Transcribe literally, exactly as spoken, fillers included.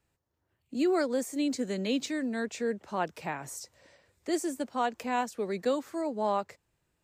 You are listening to the Nature Nurtured podcast. This is the podcast where we go for a walk